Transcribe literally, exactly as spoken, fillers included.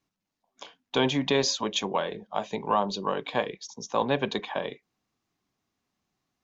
Don't you dare switch away. I think rhymes are ok, since they'll never decay.